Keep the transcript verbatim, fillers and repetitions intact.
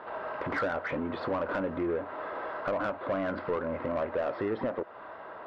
contraption. You just want to kind of do it. I don't have plans for it or anything like that, so you're just going to have to